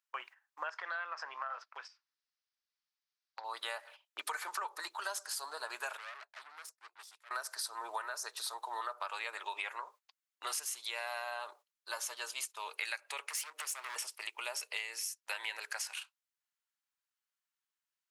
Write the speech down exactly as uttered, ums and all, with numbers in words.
Más que nada las animadas, pues. Oh, ya. Yeah. Y por ejemplo, películas que son de la vida real, hay unas mexicanas que son muy buenas, de hecho son como una parodia del gobierno. No sé si ya las hayas visto. El actor que siempre sale en esas películas es Damián Alcázar.